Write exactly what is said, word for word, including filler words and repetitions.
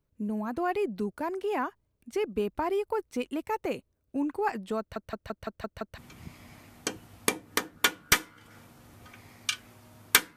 ᱱᱚᱶᱟ ᱫᱚ ᱟᱹᱰᱤ ᱫᱩᱠᱟᱱ ᱜᱮᱭᱟ ᱡᱮ ᱵᱮᱯᱟᱨᱤᱭᱟᱹ ᱠᱚ ᱪᱮᱫ ᱞᱮᱠᱟᱛᱮ ᱩᱱᱠᱩᱣᱟᱜ ᱡᱚᱛ